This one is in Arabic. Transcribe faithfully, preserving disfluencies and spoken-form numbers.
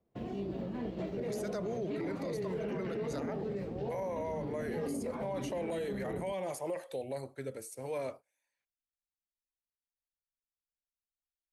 بوستات ابوك اللي انت اصلا بتقول انك مزعله. اه اه والله، بس هو ان شاء الله يعني هو انا صالحته والله وكده، بس هو